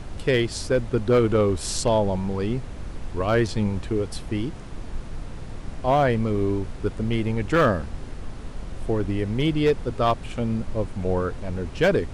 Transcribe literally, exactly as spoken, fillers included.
"Okay," said the dodo solemnly, rising to its feet. "I move that the meeting adjourn for the immediate adoption of more energetic